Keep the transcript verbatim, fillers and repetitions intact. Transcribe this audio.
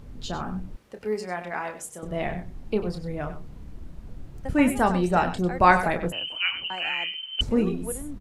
John, the bruise around her eye was still there. It was real. Please tell me you got into a bar fight with... I add... Please.